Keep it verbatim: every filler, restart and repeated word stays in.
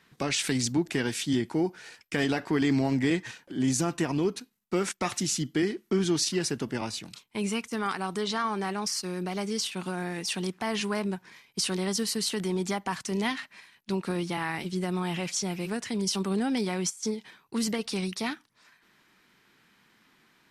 page Facebook R F I Éco, Kaela Kole-Mwange, les internautes peuvent participer eux aussi à cette opération. Exactement. Alors déjà, en allant se balader sur, euh, sur les pages web et sur les réseaux sociaux des médias partenaires, donc il euh, y a évidemment R F I avec votre émission Bruno, mais il y a aussi Ouzbek Erika.